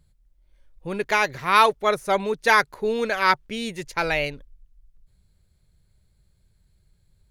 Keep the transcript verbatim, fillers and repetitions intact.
हुनका घाव पर समूचा खून आ पीज छलनि।